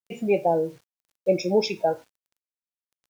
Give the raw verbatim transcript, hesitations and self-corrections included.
Julieta en su música.